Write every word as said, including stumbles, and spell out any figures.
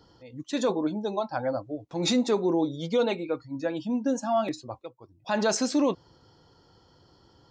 네, 육체적으로 힘든 건 당연하고 정신적으로 이겨내기가 굉장히 힘든 상황일 수밖에 없거든요. 환자 스스로